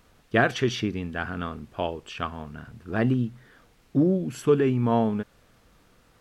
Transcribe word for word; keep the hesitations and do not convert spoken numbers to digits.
گرچه شیرین دهنان پادشاهانند، ولی او سلیمان